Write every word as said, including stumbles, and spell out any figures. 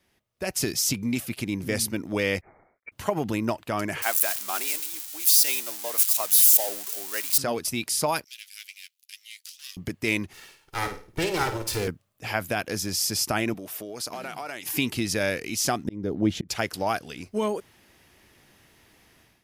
that's a significant investment where probably not going to have that money. And we've seen a lot of clubs fold already. So it's the excitement of having a, a new club, but then um, being able to have that as a sustainable force, I don't, I don't think is a, is something that we should take lightly. Well,